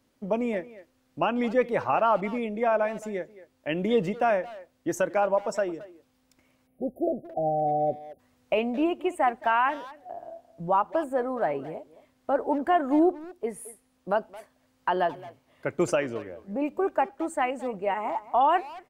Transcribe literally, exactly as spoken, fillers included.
बनी है। मान लीजिए कि हारा अभी भी इंडिया अलायंस ही है, एनडीए जीता है, ये सरकार वापस आई है। देखिए, एनडीए की सरकार वापस जरूर आई है, पर उनका रूप इस वक्त अलग है, कट्टू साइज हो गया, बिल्कुल कट्टू साइज हो गया है। और